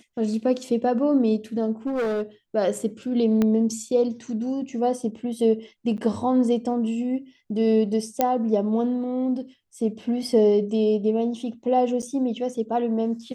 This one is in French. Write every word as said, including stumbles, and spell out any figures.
Enfin, je dis pas qu'il fait pas beau, mais tout d'un coup, euh, bah, c'est plus les mêmes ciels tout doux, tu vois, c'est plus euh, des grandes étendues de, de sable, il y a moins de monde, c'est plus euh, des, des magnifiques plages aussi, mais tu vois, c'est pas le même kiff